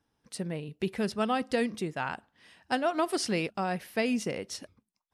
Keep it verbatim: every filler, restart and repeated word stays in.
to me, because when I don't do that, and obviously I phase it,